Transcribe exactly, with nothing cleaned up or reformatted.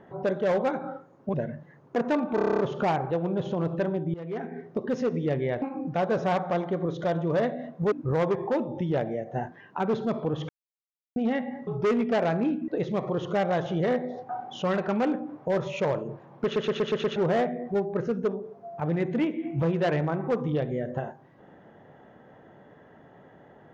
उत्तर क्या होगा उधर। प्रथम पुरस्कार जब उन्नीस सौ उनहत्तर में दिया गया तो किसे दिया गया था? दादा साहब फाल्के पुरस्कार जो है वो रॉबिक को दिया गया था। अब इसमें पुरस्कार नहीं है देविका रानी, तो इसमें पुरस्कार राशि है स्वर्ण कमल और शॉल। जो है वो प्रसिद्ध अभिनेत्री वहीदा रहमान को दिया गया था।